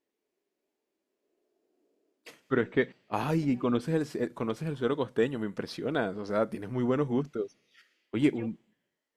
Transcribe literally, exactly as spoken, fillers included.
Pero es que, ay, conoces el, ce- conoces el suero costeño, me impresionas, o sea, tienes muy buenos gustos. Oye, un,